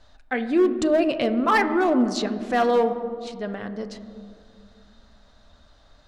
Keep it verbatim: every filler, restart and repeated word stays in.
"Are you doing in my rooms, young fellow?" she demanded.